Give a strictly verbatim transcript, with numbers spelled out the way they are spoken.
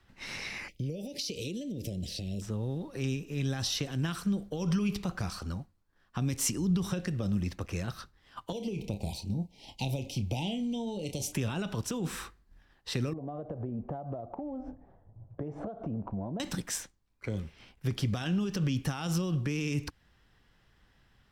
לא רק שאין לנו את ההנחה הזו, אלא שאנחנו עוד לא התפכחנו, המציאות דוחקת בנו להתפכח, עוד לא התפכחנו, אבל קיבלנו את הסתירה לפרצוף, שלא לומר את הבעיטה בעכוז, בסרטים כמו המטריקס. כן. וקיבלנו את הבעיטה הזאת